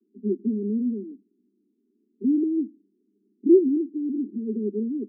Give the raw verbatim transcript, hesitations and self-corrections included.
ถูกทางนั้นเลยรู้ไหมเรื่องนี้กลายเป็นข่าวใหญ่ไปแล้ว